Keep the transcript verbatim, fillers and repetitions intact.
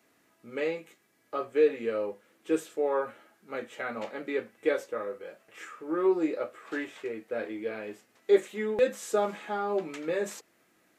make a video just for my channel and be a guest star of it. Truly appreciate that, you guys. If you did somehow miss